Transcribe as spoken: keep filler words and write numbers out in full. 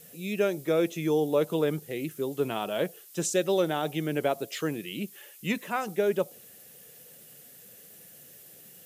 You don't go to your local M P, Phil Donato, to settle an argument about the Trinity. You can't go to